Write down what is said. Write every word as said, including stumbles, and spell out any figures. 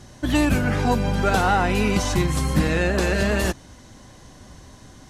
غير الحب أعيش إزاي؟